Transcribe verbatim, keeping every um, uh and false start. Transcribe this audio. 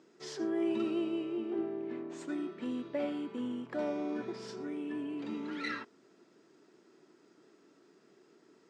Sleep, sleepy baby, go to sleep.